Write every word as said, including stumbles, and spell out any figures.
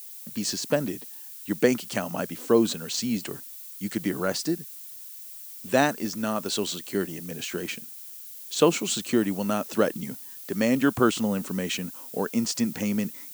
be suspended. Your bank account might be frozen or seized, or you could be arrested. That is not the Social Security Administration. Social Security will not threaten you, demand your personal information, or instant payment